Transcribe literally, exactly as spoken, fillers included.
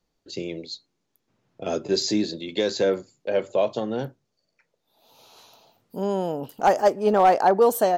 teams uh, this season. Do you guys have, have thoughts on that? Mm, I, I, you know, I, I will say